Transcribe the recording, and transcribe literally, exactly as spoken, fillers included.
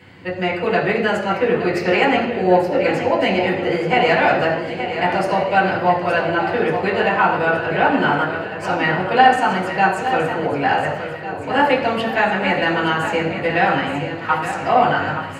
Med Kullabygdens naturskyddsförening och fågelskådning ute i Härjaröd. Ett av stoppen var på den naturskyddade halvön Rönnan som är en populär samlingsplats för fåglar. Och där fick de tjugofem medlemmarna sin belöning, havsörnen.